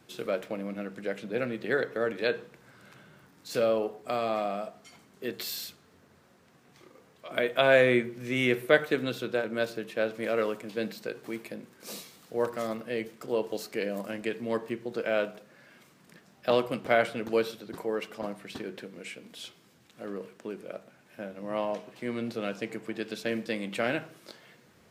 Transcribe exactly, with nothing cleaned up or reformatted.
So about twenty-one hundred projections. They don't need to hear it. They're already dead. So uh, it's I, I the effectiveness of that message has me utterly convinced that we can work on a global scale and get more people to add eloquent, passionate voices to the chorus calling for C O two emissions. I really believe that. And we're all humans, and I think if we did the same thing in China,